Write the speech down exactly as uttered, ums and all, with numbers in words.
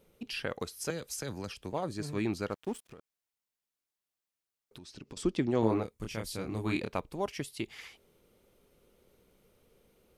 Ніцше ось це все влаштував зі своїм Заратустрою. По суті, в нього почався новий етап творчості.